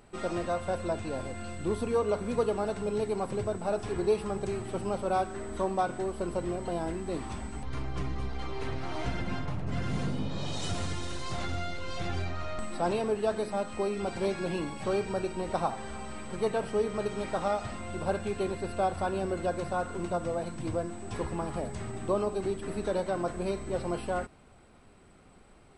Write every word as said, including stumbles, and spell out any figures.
करने का फैसला किया है। दूसरी ओर लखवी को जमानत मिलने के मसले पर भारत की विदेश मंत्री सुषमा स्वराज सोमवार को संसद में बयान देंगी। सानिया मिर्जा के साथ कोई मतभेद नहीं, शोएब मलिक ने कहा। क्रिकेटर शोएब मलिक ने कहा कि भारतीय टेनिस स्टार सानिया मिर्जा के साथ उनका वैवाहिक जीवन सुखमय है। दोनों के बीच किसी तरह का मतभेद या समस्या